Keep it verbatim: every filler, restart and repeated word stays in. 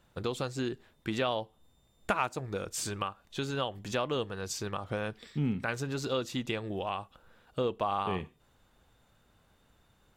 都算是比较大众的尺码，就是那种比较热门的尺码，可能男生就是 二七点五 啊、二八啊。